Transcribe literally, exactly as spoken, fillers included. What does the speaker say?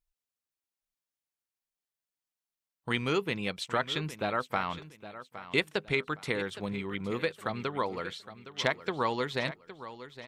Remove any obstructions that are found. If the paper tears when you remove it from the rollers, check the rollers and